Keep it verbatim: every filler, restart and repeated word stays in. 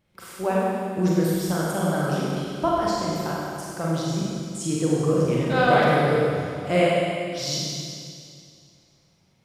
fois où je me suis sentie en danger, puis pas parce que j'étais une femme, parce que comme je dis, s'il était au gars, il y avait pas un gars. Euh,